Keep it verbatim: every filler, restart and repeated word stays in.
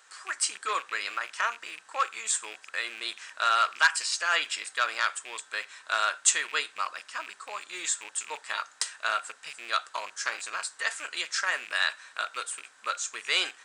pretty good, really, and they can be quite useful in the uh, latter stages going out towards the uh, two-week mark. They can be quite useful to look at uh, for picking up on trends, and that's definitely a trend there uh, that's, that's within